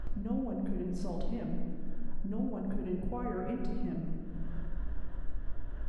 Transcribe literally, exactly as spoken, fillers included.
No one could insult him. No one could inquire into him.